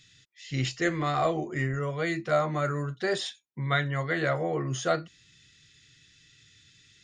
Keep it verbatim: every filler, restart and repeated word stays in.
Sistema hau hirurogeita hamar urtez baino gehiago luzatu zen.